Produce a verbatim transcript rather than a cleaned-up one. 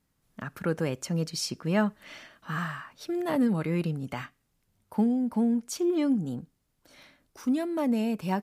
앞으로도 애청해 주시고요. 아, 힘나는 월요일입니다. 공공칠육 님. 구 년 만에 대학